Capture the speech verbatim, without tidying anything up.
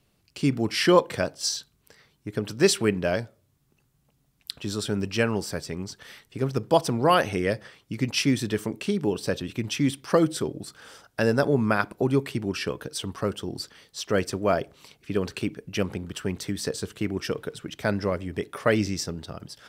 keyboard shortcuts, you come to this window, which is also in the general settings. If you come to the bottom right here, you can choose a different keyboard setup. You can choose Pro Tools, and then that will map all your keyboard shortcuts from Pro Tools straight away. If you don't want to keep jumping between two sets of keyboard shortcuts, which can drive you a bit crazy sometimes.